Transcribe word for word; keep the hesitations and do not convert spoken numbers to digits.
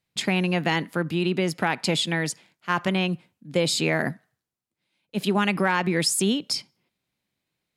training event for beauty biz practitioners happening this year. If you want to grab your seat,